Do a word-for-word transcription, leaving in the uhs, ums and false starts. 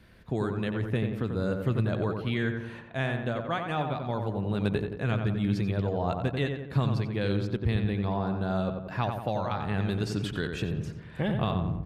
cord and everything for the for the network here. And uh, right now I've got Marvel Unlimited, and I've been using it a lot. But it comes and goes depending on uh, how far I am in the subscriptions. Okay. Um,